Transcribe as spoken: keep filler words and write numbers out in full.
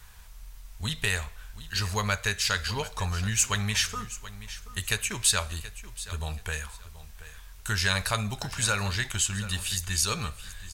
Oui, père, je vois ma tête chaque jour quand Menu soigne mes cheveux. Et qu'as-tu observé ? Demande Père. Que j'ai un crâne beaucoup plus allongé que celui des fils des hommes,